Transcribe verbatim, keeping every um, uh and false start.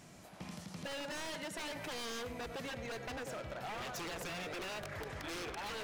Pero nada, ellos saben que no tenían directo a nosotros. Las chicas se van a tener.